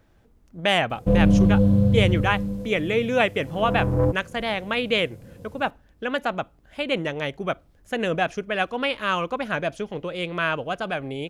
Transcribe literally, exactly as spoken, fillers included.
แบบอะแบบชุดอะเปลี่ยนอยู่ได้เปลี่ยนเรื่อยๆเปลี่ยนเพราะว่าแบบนักแสดงไม่เด่นแล้วก็แบบแล้วมันจะแบบให้เด่นยังไงกูแบบเสนอแบบชุดไปแล้วก็ไม่เอาแล้วก็ไปหาแบบชุดของตัวเองมาบอกว่าจะแบบนี้